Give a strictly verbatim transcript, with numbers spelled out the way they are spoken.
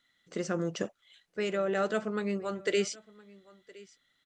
estresa mucho. Pero la otra forma que encontré